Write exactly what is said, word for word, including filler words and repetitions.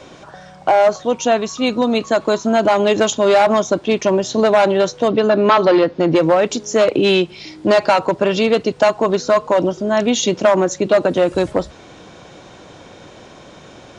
slučajevi svih glumica koje su nedavno izašle u javnost sa pričom o silovanju, da su to bile maloljetne djevojčice i nekako preživjeti tako visoko, odnosno najviši traumatski događaj koji postoji